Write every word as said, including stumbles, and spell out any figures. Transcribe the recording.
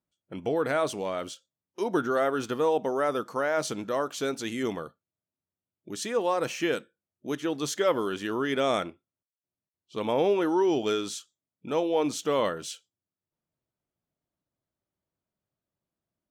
And bored housewives, Uber drivers develop a rather crass and dark sense of humor. We see a lot of shit, which you'll discover as you read on. So my only rule is, no one stars.